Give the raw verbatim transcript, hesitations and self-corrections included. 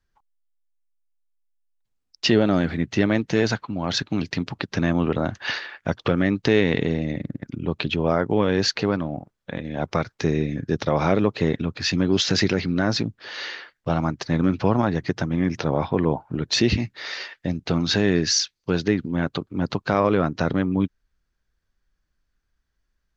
Sí, bueno, definitivamente es acomodarse con el tiempo que tenemos, ¿verdad? Actualmente eh, lo que yo hago es que, bueno, eh, aparte de trabajar, lo que, lo que sí me gusta es ir al gimnasio para mantenerme en forma, ya que también el trabajo lo, lo exige. Entonces, pues de, me ha, to- me ha tocado levantarme muy